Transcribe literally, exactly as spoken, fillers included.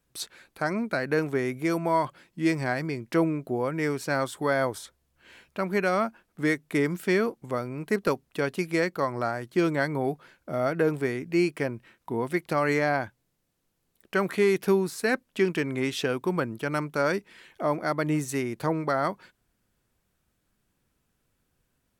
thắng tại đơn vị Gilmore, duyên hải miền Trung của New South Wales. Trong khi đó, việc kiểm phiếu vẫn tiếp tục cho chiếc ghế còn lại chưa ngã ngũ ở đơn vị Deakin của Victoria. Trong khi thu xếp chương trình nghị sự của mình cho năm tới, ông Albanese thông báo